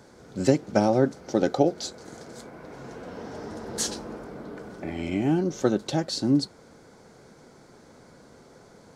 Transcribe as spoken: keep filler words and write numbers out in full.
Vic Ballard for the Colts. And for the Texans,